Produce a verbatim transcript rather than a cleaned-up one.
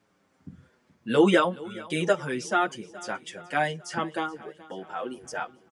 老友唔記得去沙田澤祥街參加緩步跑練習